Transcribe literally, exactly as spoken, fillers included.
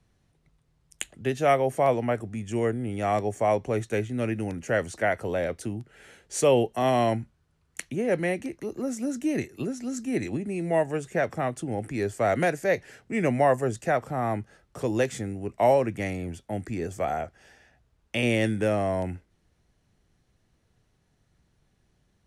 Bitch, y'all go follow Michael B. Jordan, and y'all go follow PlayStation. You know they doing the Travis Scott collab too. So, um, yeah, man, get, let's let's get it. Let's let's get it. We need Marvel versus. Capcom two on P S five. Matter of fact, we need a Marvel versus. Capcom collection with all the games on P S five. And um